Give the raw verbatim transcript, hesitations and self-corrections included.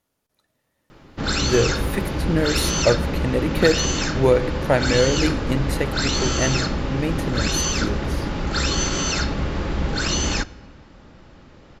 The Fictioners of Connecticut work primarily in technical and maintenance fields.